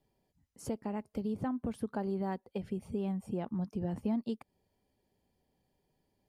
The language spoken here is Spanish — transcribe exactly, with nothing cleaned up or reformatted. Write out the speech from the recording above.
Se caracterizan por su calidad, eficiencia, motivación y